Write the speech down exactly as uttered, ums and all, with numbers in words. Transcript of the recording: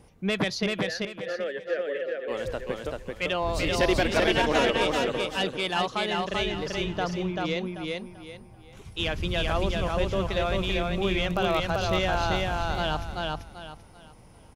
Me persigue, me persigue. No, no, yo estoy de acuerdo con este aspecto. Pero, sí, ser hipercargado al que la hoja del rey le sienta muy bien. Y al fin y al cabo es un objeto que le va a venir muy bien para bajarse a la